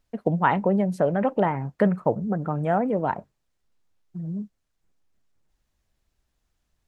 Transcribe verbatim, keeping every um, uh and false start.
Cái khủng hoảng của nhân sự nó rất là kinh khủng, mình còn nhớ như vậy. Ừ.